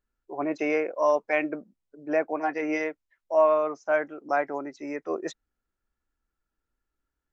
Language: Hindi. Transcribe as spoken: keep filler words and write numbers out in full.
होने चाहिए और पैंट ब्लैक होना चाहिए और शर्ट व्हाइट होनी चाहिए। तो इस